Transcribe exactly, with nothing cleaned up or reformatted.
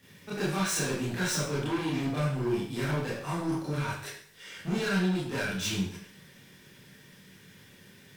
Toate vasele din casa pădurii Libanului erau de aur curat. Nu era nimic de argint.